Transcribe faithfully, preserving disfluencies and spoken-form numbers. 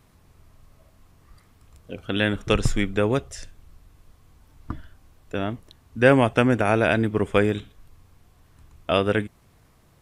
طيب خلينا نختار السويب دوت. تمام، ده معتمد على اني بروفايل اقدر اجيب